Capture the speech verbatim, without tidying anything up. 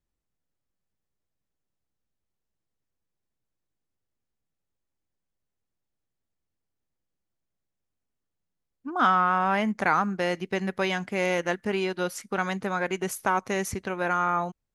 Ma entrambe, dipende poi anche dal periodo. Sicuramente magari d'estate si troverà un